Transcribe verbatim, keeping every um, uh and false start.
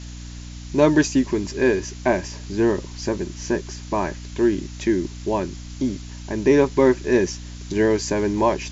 Number sequence is S zero seven six five three two one E, and date of birth is zero seven March